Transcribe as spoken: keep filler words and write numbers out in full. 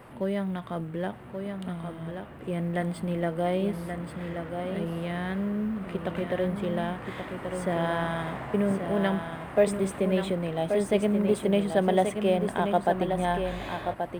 ko yung naka-block ko yung naka-block. Yan lens nila guys. Yan lens nila guys. Ayan. Kita-kita rin sila kita-kita rin sa pinunang first destination nila. Sa second destination sa Malasken, kapatid niya.